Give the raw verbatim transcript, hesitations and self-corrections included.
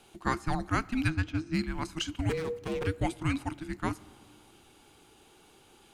Lucas a lucrat timp de zece zile, la sfârșitul lunii octombrie, construind fortificații